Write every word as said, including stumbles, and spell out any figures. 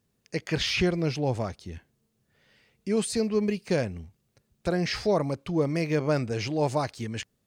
a crescer na Eslováquia. Eu, sendo americano, transformo a tua mega banda Eslováquia, mas